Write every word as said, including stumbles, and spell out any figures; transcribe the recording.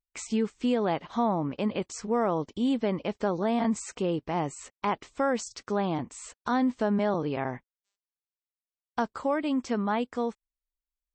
you feel at home in its world even if the landscape is, at first glance, unfamiliar. According to Michael